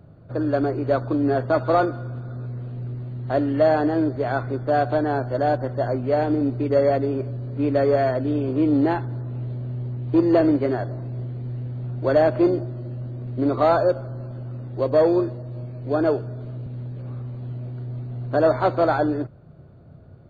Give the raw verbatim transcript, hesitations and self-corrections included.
وسلم إذا كنا سفرا ألا ننزع خفافنا ثلاثة أيام بليالي بلياليهن إلا من جنابه، ولكن من غائط وبول ونوم. فلو حصل على